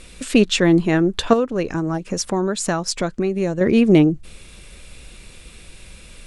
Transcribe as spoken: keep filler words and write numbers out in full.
A feature in him, totally unlike his former self, struck me the other evening.